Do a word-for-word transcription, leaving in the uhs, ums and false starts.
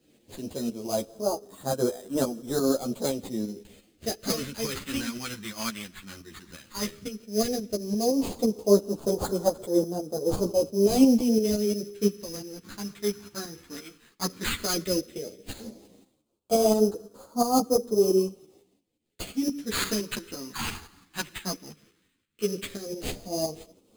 in terms of like, well, how do, you know, you're, I'm trying to yeah, pose a question that one of the audience members is asking. I think one of the most important things we have to remember is about ninety million people in the country currently are prescribed opioids. And probably ten percent of those have trouble in terms of